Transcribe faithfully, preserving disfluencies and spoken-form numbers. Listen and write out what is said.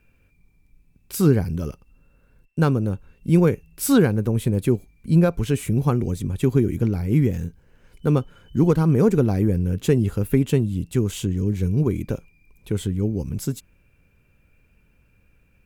自然的了。那么呢，因为自然的东西呢就应该不是循环逻辑嘛，就会有一个来源。那么如果它没有这个来源呢，正义和非正义就是由人为的，就是由我们自己